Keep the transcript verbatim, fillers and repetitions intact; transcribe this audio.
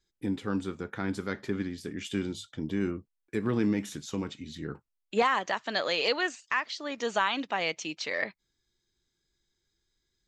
in terms of the kinds of activities that your students can do, it really makes it so much easier. Yeah, definitely. It was actually designed by a teacher.